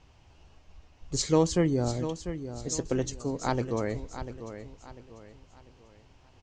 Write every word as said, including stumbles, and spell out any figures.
The slaughter yard is a political allegory.